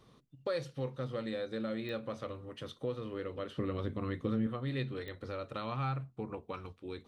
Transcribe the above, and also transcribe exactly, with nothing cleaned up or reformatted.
Pues por casualidades de la vida pasaron muchas cosas, hubieron varios problemas económicos en mi familia y tuve que empezar a trabajar, por lo cual no pude